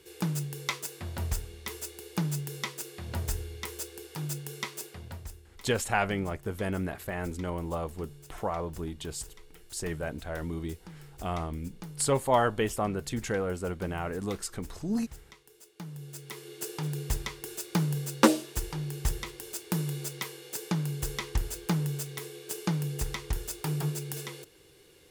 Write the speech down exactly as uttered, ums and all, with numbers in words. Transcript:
Just having like the Venom that fans know and love would probably just save that entire movie. Um, so far, based on the two trailers that have been out, it looks complete.